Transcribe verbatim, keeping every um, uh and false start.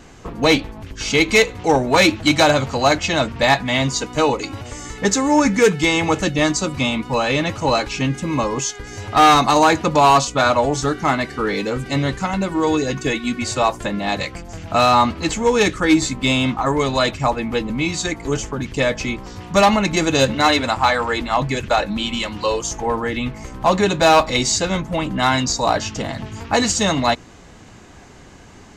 Wait, shake it or wait, you gotta have a collection of Batman Sapility. It's a really good game with a dense of gameplay and a collection to most. Um, I like the boss battles, they're kind of creative, and they're kind of really into a Ubisoft fanatic. Um, it's really a crazy game. I really like how they made the music, it was pretty catchy, but I'm going to give it a not even a higher rating, I'll give it about a medium low score rating. I'll give it about a seven point nine slash ten. I just didn't like